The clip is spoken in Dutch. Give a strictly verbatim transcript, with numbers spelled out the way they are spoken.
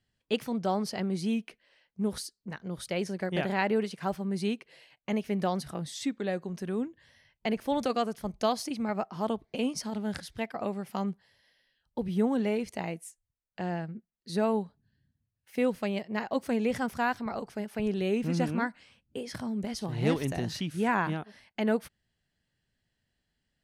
Ik vond dans en muziek nog, nou, nog steeds, want ik werk ja. bij de radio, dus ik hou van muziek. En ik vind dansen gewoon superleuk om te doen. En ik vond het ook altijd fantastisch, maar we hadden opeens hadden we een gesprek erover van op jonge leeftijd um, zo veel van je, nou ook van je lichaam vragen, maar ook van, van je leven, mm-hmm. zeg maar, is gewoon best wel heel heftig. Intensief. Ja. ja. En ook